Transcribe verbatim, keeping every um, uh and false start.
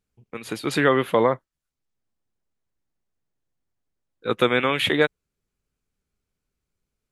Eu não sei se você já ouviu falar. Eu também não cheguei a...